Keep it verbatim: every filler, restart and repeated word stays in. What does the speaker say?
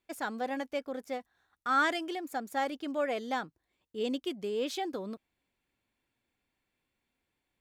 സംവരണത്തെക്കുറിച്ച് ആരെങ്കിലും സംസാരിക്കുമ്പോഴെല്ലാം എനിക്ക് ദേഷ്യം തോന്നും.